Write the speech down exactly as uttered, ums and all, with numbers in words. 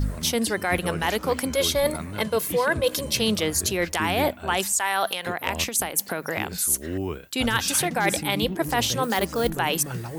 regarding a medical condition and before making changes to your diet, lifestyle, and or exercise programs. Do not disregard any professional medical advice